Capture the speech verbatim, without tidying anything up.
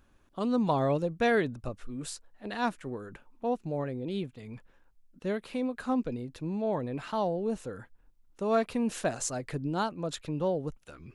On the morrow they buried the papoose, and afterward, both morning and evening, there came a company to mourn and howl with her, though I confess I could not much condole with them.